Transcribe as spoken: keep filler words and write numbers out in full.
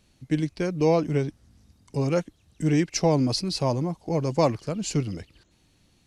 birlikte doğal üre olarak üreyip çoğalmasını sağlamak, orada varlıklarını sürdürmek.